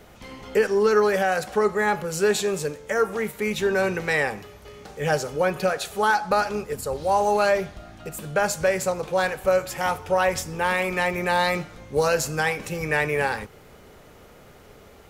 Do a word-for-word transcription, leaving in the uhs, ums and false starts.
It literally has programmed positions and every feature known to man. It has a one-touch flat button, it's a wall away. It's the best bass on the planet, folks. Half price, nine ninety-nine, was nineteen ninety-nine.